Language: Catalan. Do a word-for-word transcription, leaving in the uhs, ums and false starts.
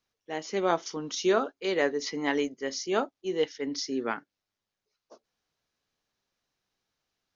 La seva funció era de senyalització i defensiva.